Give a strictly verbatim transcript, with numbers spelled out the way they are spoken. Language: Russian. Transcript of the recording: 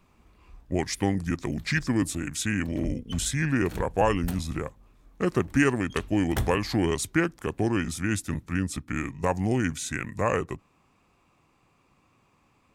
Вот, что он где-то учитывается, и все его усилия пропали не зря. Это первый такой вот большой аспект, который известен, в принципе, давно и всем, да, это